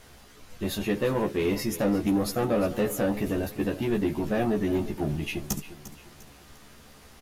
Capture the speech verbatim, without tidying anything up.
Le società europee si stanno dimostrando all'altezza anche delle aspettative dei governi e degli enti pubblici.